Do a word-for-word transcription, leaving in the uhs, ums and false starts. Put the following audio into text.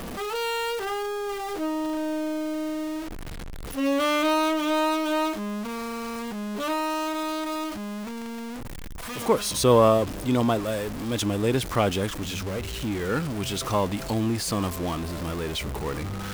Of course. So, uh, you know, my I mentioned my latest project, which is right here, which is called The Only Son of One. This is my latest recording.